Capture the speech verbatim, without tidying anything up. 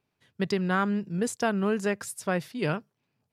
mit dem Namen Mister null sechs zwei vier.